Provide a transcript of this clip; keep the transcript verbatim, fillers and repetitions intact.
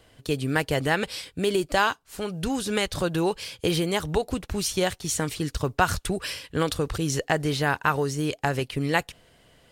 qui est du macadam, mais les tas font douze mètres de haut et génèrent beaucoup de poussière qui s'infiltre partout. L'entreprise a déjà arrosé avec une laque